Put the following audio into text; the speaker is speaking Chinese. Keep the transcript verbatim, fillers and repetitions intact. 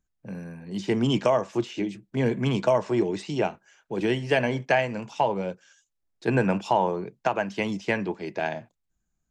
嗯，一些迷你高尔夫球、迷迷你高尔夫游戏啊，我觉得一在那一待能泡个，真的能泡大半天、一天都可以待。